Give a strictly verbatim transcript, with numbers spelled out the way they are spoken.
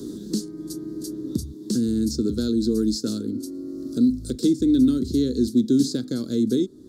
And so the value's already starting. And a key thing to note here is we do sack our A B.